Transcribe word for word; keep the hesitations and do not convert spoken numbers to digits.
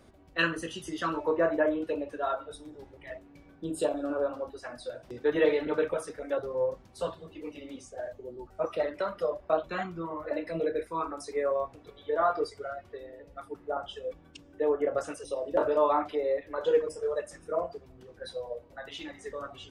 erano esercizi diciamo copiati da internet, da video su YouTube, che insieme non avevano molto senso. Eh. Devo dire che il mio percorso è cambiato sotto tutti i punti di vista, eh, con Luca. Ok, intanto partendo, elencando le performance che ho appunto migliorato, sicuramente una full clutch devo dire abbastanza solida, però anche maggiore consapevolezza in front, quindi ho preso una decina di secondi